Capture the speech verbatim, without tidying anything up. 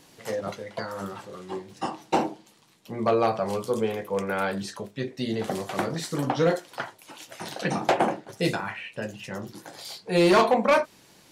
che la telecamera naturalmente imballata molto bene con gli scoppiettini per non farla distruggere e, e basta, diciamo. E ho comprato